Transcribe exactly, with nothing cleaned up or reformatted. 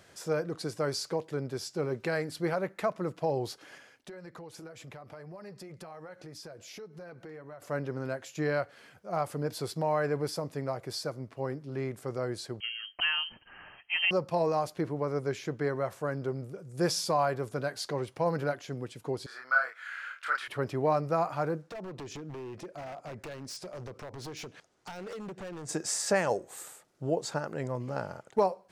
So it looks as though Scotland is still against. We had a couple of polls during the course of the election campaign. One indeed directly said, should there be a referendum in the next year? Uh, from Ipsos Mori, there was something like a seven-point lead for those who... The poll asked people whether there should be a referendum this side of the next Scottish Parliament election, which of course is in May twenty twenty-one. That had a double-digit lead uh, against uh, the proposition. And independence itself, what's happening on that? Well,